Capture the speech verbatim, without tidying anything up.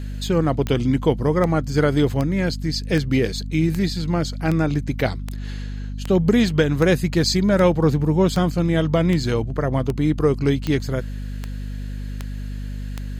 από το ελληνικό πρόγραμμα της ραδιοφωνίας της ες μπι ες. Οι ειδήσεις μας αναλυτικά. Στο Brisbane βρέθηκε σήμερα ο Πρωθυπουργός Άνθονι Αλμπανίζε, όπου πραγματοποιεί προεκλογική εκστρατεία